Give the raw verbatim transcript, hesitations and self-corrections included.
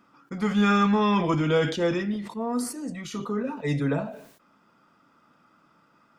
devient membre de l'Académie française du chocolat et de la